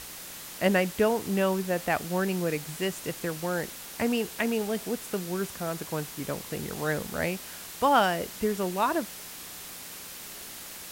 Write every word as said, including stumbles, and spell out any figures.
And I don't know that that warning would exist if there weren't. I mean, I mean, like, what's the worst consequence if you don't clean your room, right? But there's a lot of